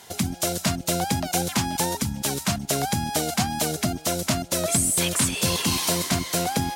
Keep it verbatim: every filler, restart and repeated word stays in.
Sexy.